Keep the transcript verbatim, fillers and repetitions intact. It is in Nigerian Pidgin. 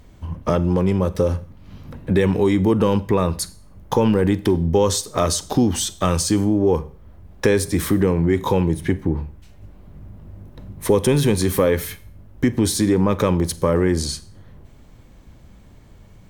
and money matter. Them Oyibo don plant, come ready to burst as coups and civil war test the freedom wey come with people. For twenty twenty-five, people still dey mark am with parades.